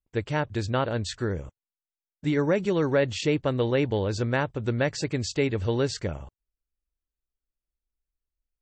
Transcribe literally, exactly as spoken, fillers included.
the cap does not unscrew. The irregular red shape on the label is a map of the Mexican state of Jalisco.